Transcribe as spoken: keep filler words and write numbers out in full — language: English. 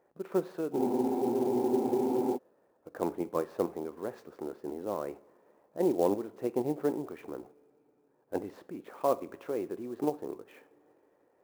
but for a certain accompanied by something of restlessness in his eye, anyone would have taken him for an Englishman, and his speech hardly betrayed that he was not English.